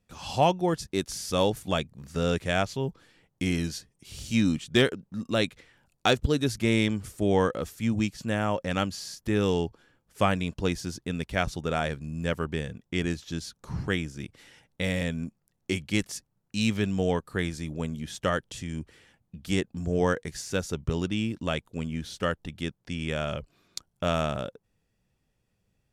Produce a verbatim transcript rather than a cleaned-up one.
Hogwarts itself, like the castle, is huge. There, like, I've played this game for a few weeks now, and I'm still finding places in the castle that I have never been. It is just crazy. And it gets even more crazy when you start to get more accessibility, like when you start to get the uh, uh,